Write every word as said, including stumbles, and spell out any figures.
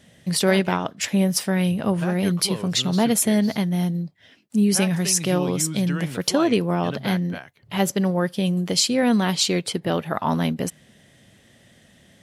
story okay. about transferring over into functional medicine and then using Pack her skills in the fertility the world and has been working this year and last year to build her online business.